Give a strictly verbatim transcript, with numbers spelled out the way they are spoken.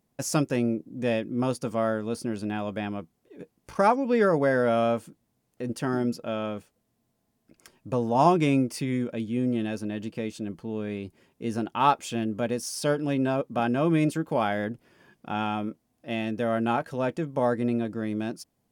That's something that most of our listeners in Alabama probably are aware of in terms of belonging to a union as an education employee is an option, but it's certainly no by no means required. Um, and there are not collective bargaining agreements.